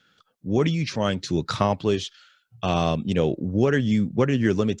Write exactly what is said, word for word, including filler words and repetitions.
What are you trying to accomplish? Um, you know, what are you, what are your limitations?